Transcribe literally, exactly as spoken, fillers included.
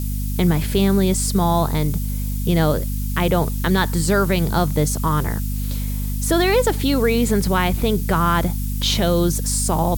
and my family is small, and, you know, I don't, I'm not deserving of this honor. So there is a few reasons why I think God chose Saul